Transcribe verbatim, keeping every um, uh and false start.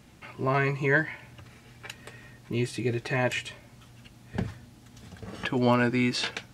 line here needs to get attached to one of these